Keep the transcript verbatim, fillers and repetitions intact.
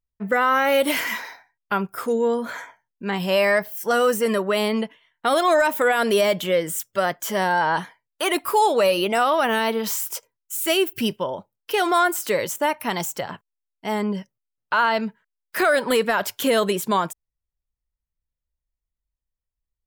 Ride, I'm cool. My hair flows in the wind. I'm a little rough around the edges, but, uh, in a cool way, you know? And I just save people, kill monsters, that kind of stuff. And I'm currently about to kill these monsters.